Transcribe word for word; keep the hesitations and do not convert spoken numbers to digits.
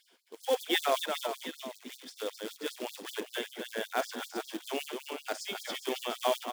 before we get off, get off, get off deep stuff, man, we just want to really thank you, man. I see what you're doing. I see what you're doing all,